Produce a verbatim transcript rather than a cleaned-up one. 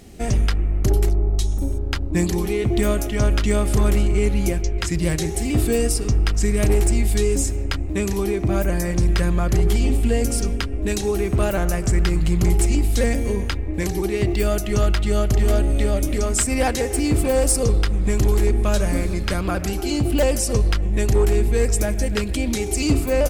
Then go they dirt, dirt, dirt for the area. See they are the T-face, oh. See they are the T-face. Then go they para anytime I begin flex, oh. Then go they para like say then give me T-face, oh. Then go they dirt, dirt, dirt, dirt, dirt, dirt. See they are the T-face, oh. Then go they para anytime I begin flex, oh. Then go they vex like say then give me T-face.